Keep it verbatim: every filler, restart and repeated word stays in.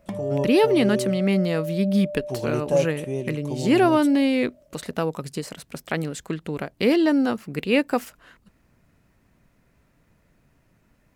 древний, но тем не менее в Египет уже эллинизированный, после того, как здесь распространилась культура эллинов, греков.